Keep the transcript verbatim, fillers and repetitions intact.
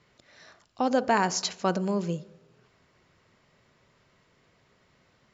All the best for the movie.